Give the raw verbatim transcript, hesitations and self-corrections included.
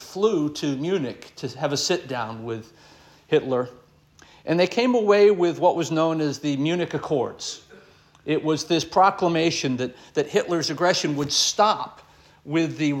flew to Munich to have a sit-down with Hitler. And they came away with what was known as the Munich Accords. It was this proclamation that, that Hitler's aggression would stop with the